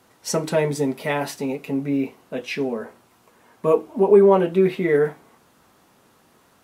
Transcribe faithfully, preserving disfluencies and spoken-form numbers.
sometimes in casting it can be a chore. But what we want to do here